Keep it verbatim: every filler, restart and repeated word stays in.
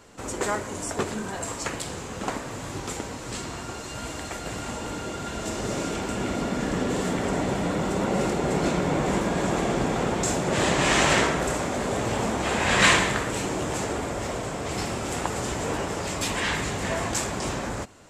It's a darkness we can hurt.